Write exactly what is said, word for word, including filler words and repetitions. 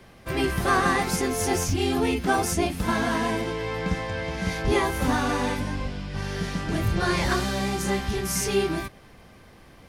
Me five senses, here we go, say five. Yeah, five. With my eyes I can see with